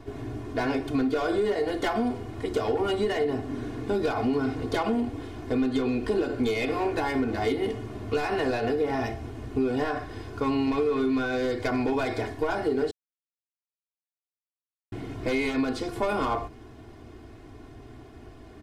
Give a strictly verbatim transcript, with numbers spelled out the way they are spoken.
Đặng mình cho dưới đây nó trống, cái chỗ nó dưới đây nè nó rộng mà nó trống, thì mình dùng cái lực nhẹ của ngón tay mình đẩy lá này là nó ra rồi người ha. Còn mọi người mà cầm bộ bài chặt quá thì nó thì mình sẽ phối hợp